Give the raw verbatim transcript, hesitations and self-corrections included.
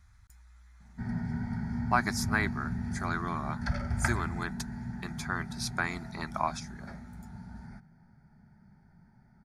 Like its neighbor, Charleroi, Thuin went in turn to Spain and Austria.